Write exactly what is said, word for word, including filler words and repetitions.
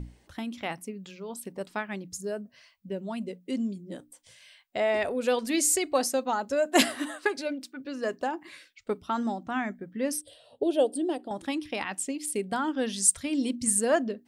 train créatif du jour, c'était de faire un épisode de moins de une minute. Euh, aujourd'hui, c'est pas ça pantoute. Fait que j'ai un petit peu plus de temps. Je peux prendre mon temps un peu plus. Aujourd'hui, ma contrainte créative, c'est d'enregistrer l'épisode